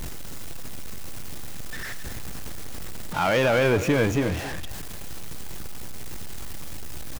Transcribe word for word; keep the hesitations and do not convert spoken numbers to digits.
A ver, a ver, decime, decime.